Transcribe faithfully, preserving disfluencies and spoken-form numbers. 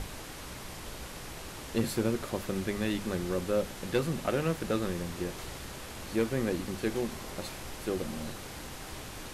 Yeah, so that coffin thing there, you can like rub that. It doesn't, I don't know if it does anything yet. The other thing that you can tickle, I still don't know.